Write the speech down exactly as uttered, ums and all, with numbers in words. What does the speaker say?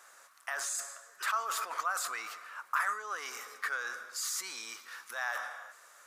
As Tyler spoke last week, I really could see that